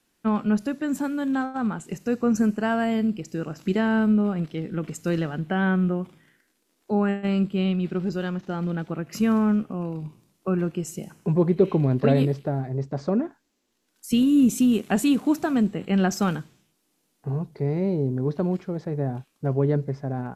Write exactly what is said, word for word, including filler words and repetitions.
No, no estoy pensando en nada más. Estoy concentrada en que estoy respirando, en que lo que estoy levantando, o en que mi profesora me está dando una corrección, o, o lo que sea. Un poquito como entrar Oye, en esta, en esta zona. Sí, sí, así, justamente, en la zona. Ok, me gusta mucho esa idea. La voy a empezar a,